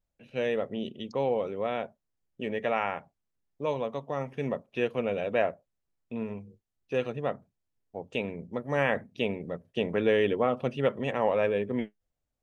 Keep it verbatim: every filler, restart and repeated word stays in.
เคยแบบมีอีโก้หรือว่าอยู่ในกะลาโลกเราก็กว้างขึ้นแบบเจอคนหลายๆแบบอืมเจอคนที่แบบโหเก่งมากๆเก่งแบบเก่งไปเลยหรือว่าคนที่แบบไม่เอาอะไรเลยก็มี